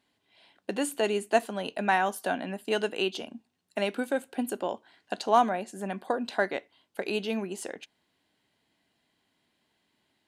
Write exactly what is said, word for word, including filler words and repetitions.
But this study is definitely a milestone in the field of aging, and a proof of principle that telomerase is an important target for aging research.